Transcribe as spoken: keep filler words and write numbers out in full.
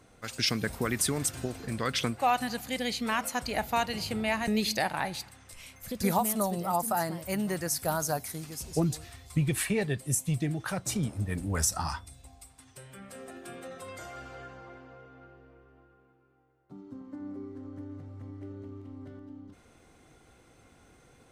Zum Beispiel schon der Koalitionsbruch in Deutschland. Abgeordnete Friedrich Merz hat die erforderliche Mehrheit nicht erreicht. Friedrich die Hoffnung auf ein Ende des Gaza-Krieges. Und wie gefährdet ist die Demokratie in den U S A?